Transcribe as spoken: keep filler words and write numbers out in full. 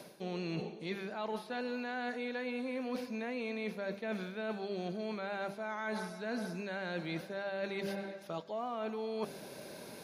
إذ أرسلنا إليهم اثنين فكذبوهما فعززنا بثالث فقالوا